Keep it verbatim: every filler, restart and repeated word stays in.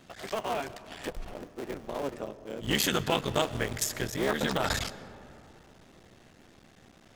God. Freaking Molotov, man. You should have buckled up, Minx, because here's your back.